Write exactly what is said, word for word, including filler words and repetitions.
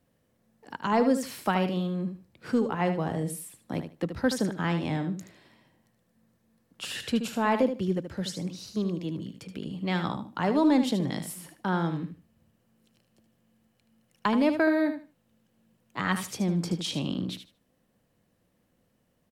I was fighting who I was, like the person I am, to try to be the person he needed me to be. Now, I will mention this. Um, I never asked him to change